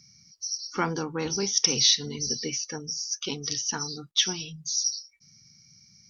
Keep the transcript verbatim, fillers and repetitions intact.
From the railway station in the distance came the sound of trains.